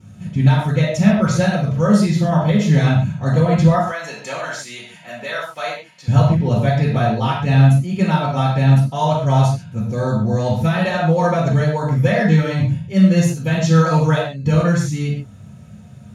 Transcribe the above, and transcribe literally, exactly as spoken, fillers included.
Do not forget, ten percent of the proceeds from our Patreon are going to our friends at DonorSee and their fight to help people affected by lockdowns, economic lockdowns all across the third world. Find out more about the great work they're doing in this venture over at DonorSee.